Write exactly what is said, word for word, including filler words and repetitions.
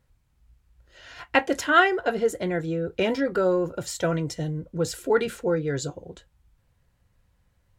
At the time of his interview, Andrew Gove of Stonington was forty-four years old.